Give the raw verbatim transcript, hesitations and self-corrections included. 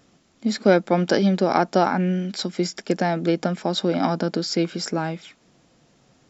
this could have prompted him to utter unsophisticated and blatant falsehoods in order to save his life